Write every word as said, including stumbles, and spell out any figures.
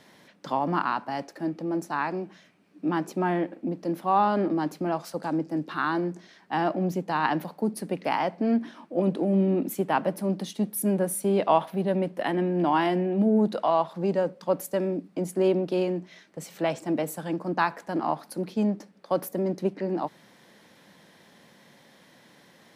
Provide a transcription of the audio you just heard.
Traumaarbeit, könnte man sagen. Manchmal mit den Frauen, manchmal auch sogar mit den Paaren, äh, um sie da einfach gut zu begleiten und um sie dabei zu unterstützen, dass sie auch wieder mit einem neuen Mut auch wieder trotzdem ins Leben gehen, dass sie vielleicht einen besseren Kontakt dann auch zum Kind trotzdem entwickeln.